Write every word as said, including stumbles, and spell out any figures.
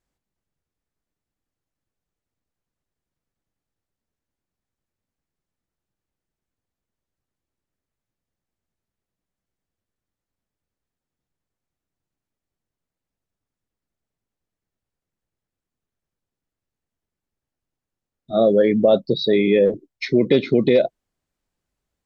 हाँ भाई, बात तो सही है। छोटे छोटे